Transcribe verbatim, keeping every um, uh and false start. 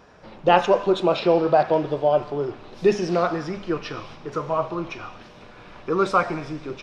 That's what puts my shoulder back onto the Von Flue. This is not an Ezekiel choke. It's a Von Flue choke. It looks like an Ezekiel choke.